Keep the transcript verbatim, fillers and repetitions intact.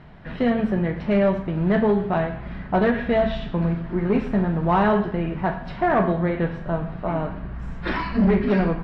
fins and their tails being nibbled by other fish. When we release them in the wild, they have terrible rate of, of uh, you know,